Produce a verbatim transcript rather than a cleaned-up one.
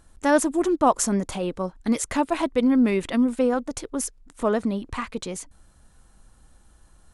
There was a wooden box on the table, and its cover had been removed and revealed that it was full of neat packages.